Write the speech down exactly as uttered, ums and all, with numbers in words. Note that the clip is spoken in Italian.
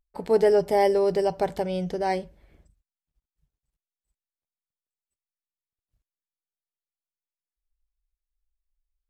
occupo dell'hotel o dell'appartamento, dai.